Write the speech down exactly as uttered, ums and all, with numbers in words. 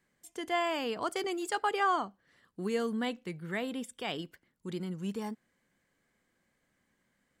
today. 어제는 잊어버려. We'll make the great escape. 우리는 위대한